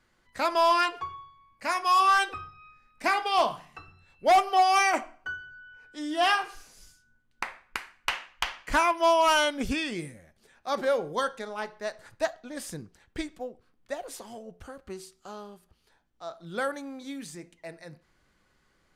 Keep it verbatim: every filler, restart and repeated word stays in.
Come on. Come on. Come on. One more. Yes. Come on here. Up here working like that. That listen, people, that is the whole purpose of uh, learning music and, and